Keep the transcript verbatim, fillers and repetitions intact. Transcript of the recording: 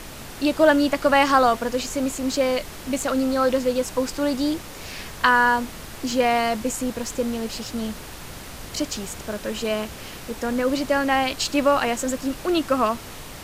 je kolem ní takové halo, protože si myslím, že by se o ní mělo dozvědět spoustu lidí a že by si ji prostě měli všichni přečíst, protože je to neuvěřitelné čtivo a já jsem zatím u nikoho